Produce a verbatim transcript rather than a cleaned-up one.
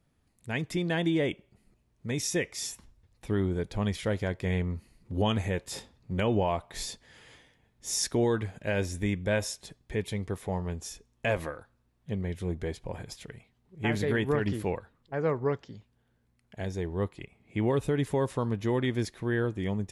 nineteen ninety-eight, May sixth, through the Tony strikeout game, one hit, no walks, scored as the best pitching performance ever in Major League Baseball history. He was a great thirty-four. As a rookie. As a rookie. He wore thirty-four for a majority of his career. The only